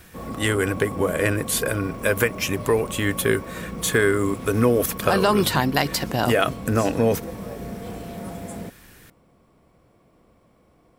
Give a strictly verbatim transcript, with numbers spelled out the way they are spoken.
You in a big way, and it's and eventually brought you to to the North Pole. A long time later, Bill. Yeah, not North